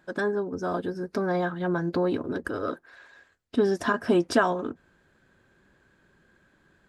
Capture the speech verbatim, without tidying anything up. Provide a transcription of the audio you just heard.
但是我知道就是东南亚好像蛮多有那个，就是它可以叫